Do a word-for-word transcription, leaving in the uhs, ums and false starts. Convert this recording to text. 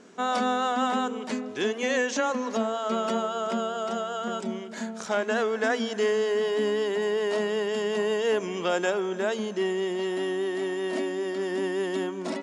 Дүние жалған Халәуләйлем, Халәуләйлем